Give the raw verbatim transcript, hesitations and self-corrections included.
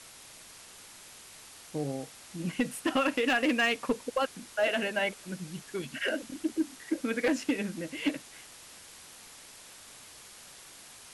こう、ね、伝えられない、言葉で伝えられないこの軸。難しいですね。